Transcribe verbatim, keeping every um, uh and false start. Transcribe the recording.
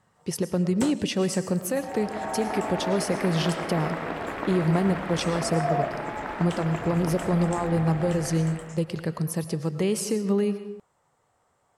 Після пандемії почалися концерти, тільки почалося якесь життя, і в мене почалася робота. Ми там запланували на березень декілька концертів в Одесі великих.